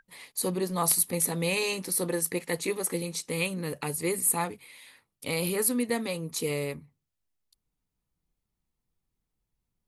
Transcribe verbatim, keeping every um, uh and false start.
sobre os nossos pensamentos, sobre as expectativas que a gente tem, né, às vezes, sabe? É, resumidamente, é